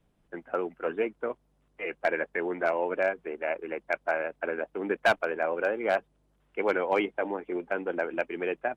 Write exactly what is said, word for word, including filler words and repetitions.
presentado un proyecto eh, para la segunda obra de la, de la etapa, para la segunda etapa de la obra del gas, que bueno, hoy estamos ejecutando la, la primera etapa.